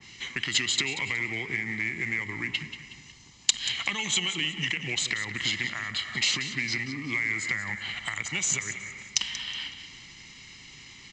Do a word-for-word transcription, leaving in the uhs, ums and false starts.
because you're still available in the, in the other region. And ultimately, you get more scale because you can add and shrink these layers down as necessary.